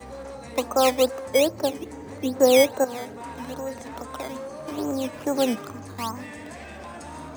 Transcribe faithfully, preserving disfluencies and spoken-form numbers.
Пока вот это из-за этого вроде пока ничего не сказала.